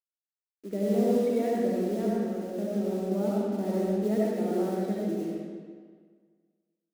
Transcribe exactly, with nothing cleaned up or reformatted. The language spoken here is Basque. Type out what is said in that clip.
Gai nagusiak berriak, protesta zabakoa, garrantziak eta balabatzak dira.